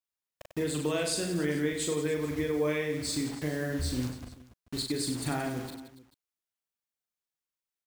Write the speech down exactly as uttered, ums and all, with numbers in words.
it was a blessing. Ray and Rachel was able to get away and see the parents and just get some time with